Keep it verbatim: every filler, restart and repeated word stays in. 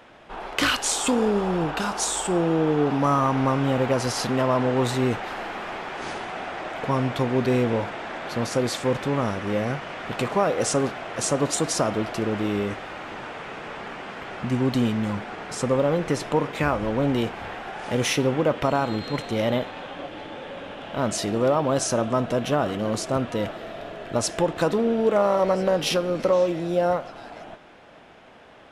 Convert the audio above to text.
Cazzo, cazzo, mamma mia raga, se segnavamo così quanto potevo. Siamo stati sfortunati, eh, perché qua è stato, è stato zozzato il tiro di di Coutinho, è stato veramente sporcato, quindi è riuscito pure a pararlo il portiere. Anzi, dovevamo essere avvantaggiati nonostante la sporcatura, mannaggia la troia.